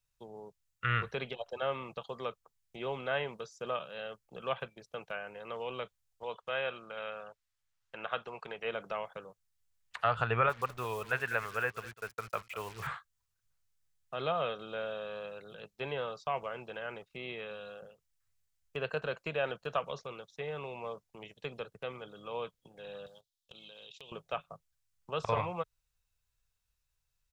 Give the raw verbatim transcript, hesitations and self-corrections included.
و... امم. وترجع تنام تاخد لك يوم نايم. بس لا يعني الواحد بيستمتع. يعني انا بقول لك هو كفايه ال- ان حد ممكن يدعي لك دعوه حلوه. اه خلي بالك برضو نادر لما بلاقي طبيب بستمتع بشغله. آه لا ال- ال- الدنيا صعبه عندنا. يعني في في دكاتره كتير يعني بتتعب اصلا نفسيا ومش بتقدر تكمل اللي هو ال- الشغل بتاعها. بس اه عموما